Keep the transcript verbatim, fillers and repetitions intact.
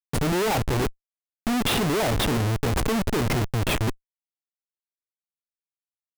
弗利亚州伊奇里尔市的一个非建制地区。